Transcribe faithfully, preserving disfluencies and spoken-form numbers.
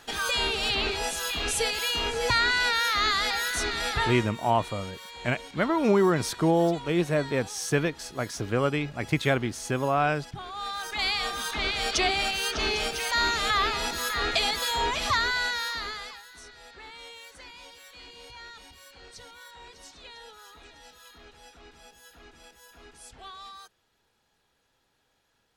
Lead them off of it. And I, remember when we were in school, they used to have they had civics, like civility, like teach you how to be civilized.